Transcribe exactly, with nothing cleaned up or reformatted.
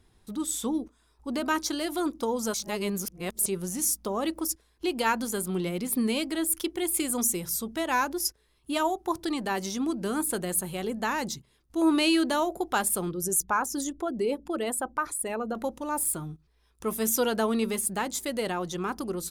do Sul, o debate levantou os aspectos históricos ligados às mulheres negras que precisam ser superados e a oportunidade de mudança dessa realidade por meio da ocupação dos espaços de poder por essa parcela da população. Professora da Universidade Federal de Mato Grosso